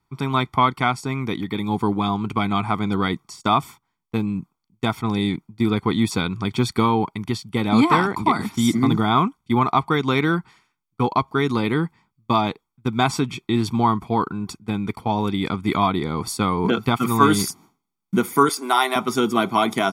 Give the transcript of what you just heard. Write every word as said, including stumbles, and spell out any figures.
something like podcasting, that you're getting overwhelmed by not having the right stuff, then definitely do like what you said. Like, just go and just get out yeah, there and get your feet mm-hmm. on the ground. If you want to upgrade later, go upgrade later. But the message is more important than the quality of the audio. So the, definitely... The first, the first nine episodes of my podcast